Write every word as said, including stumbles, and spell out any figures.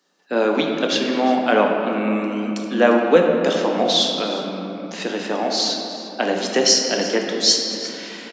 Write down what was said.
Euh, oui, absolument. Alors, hum, la web performance euh, fait référence à la vitesse à laquelle ton site